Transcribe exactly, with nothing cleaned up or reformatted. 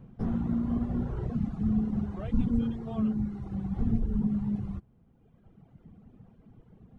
Right into the corner.